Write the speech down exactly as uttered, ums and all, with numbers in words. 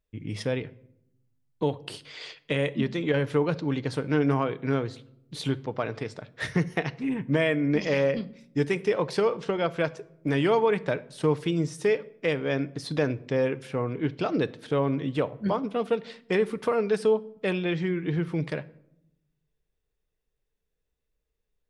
i, i Sverige. Och eh, jag, jag har frågat olika saker. Nu, nu, har, nu har vi slut på parentes där. Men eh, jag tänkte också fråga, för att när jag har varit där så finns det även studenter från utlandet, från Japan mm. framförallt. Är det fortfarande så, eller hur, hur funkar det?